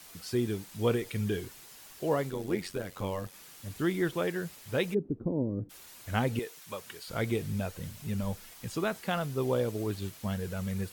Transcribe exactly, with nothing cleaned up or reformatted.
and see to what it can do. Or I can go lease that car, and three years later, they get the car, and I get bogus. I get nothing, you know. And so that's kind of the way I've always explained it. I mean, it's